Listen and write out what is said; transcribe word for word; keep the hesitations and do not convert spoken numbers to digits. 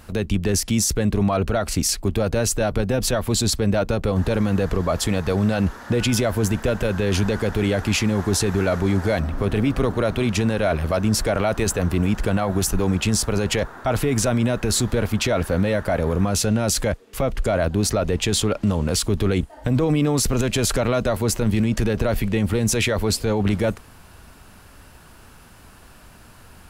de tip deschis pentru malpraxis. Cu toate astea, pedepsa a fost suspendată pe un termen de probațiune de un an. Decizia a fost dictată de judecătoria Chișinău cu sediul la Buiucani. Potrivit procuratorii generale, Vadim Scarlat este învinuit că în august două mii cincisprezece ar fi examinată superficial femeia care urma să nască, fapt care a dus la decesul nou-născutului. În două mii nouăsprezece, Scarlat a fost învinuit de trafic de influență și a fost obligat